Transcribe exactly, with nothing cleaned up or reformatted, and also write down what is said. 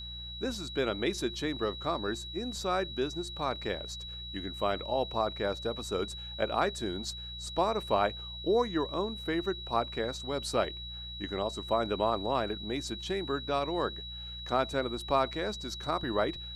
This has been a Mesa Chamber of Commerce Inside Business podcast. You can find all podcast episodes at iTunes, Spotify, or your own favorite podcast website. You can also find them online at mesa chamber dot org. Content of this podcast is copyright